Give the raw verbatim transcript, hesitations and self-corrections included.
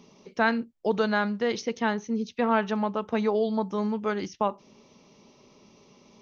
gerçekten o dönemde işte kendisinin hiçbir harcamada payı olmadığını böyle ispat